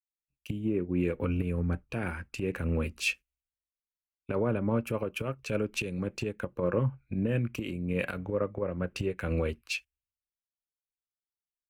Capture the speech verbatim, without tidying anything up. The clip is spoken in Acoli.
ki yer wiye olingo matar tye ka ngwec. Lawala ma ocwak ocwak calo ceng ma tye ka poto nen ki i nge aguragura ma tye ka ngwec.